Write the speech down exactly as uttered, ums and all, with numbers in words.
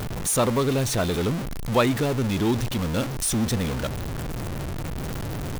സർവകലാശാലകളും വൈകാതെ നിരോധിക്കുമെന്ന് സൂചനയുണ്ട്.